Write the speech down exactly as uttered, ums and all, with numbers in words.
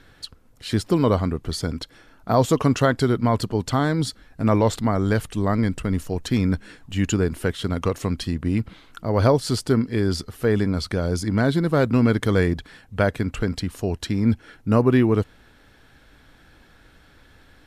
She's still not one hundred percent. I also contracted it multiple times, and I lost my left lung in twenty fourteen due to the infection I got from T B. Our health system is failing us, guys. Imagine if I had no medical aid back in twenty fourteen. Nobody would have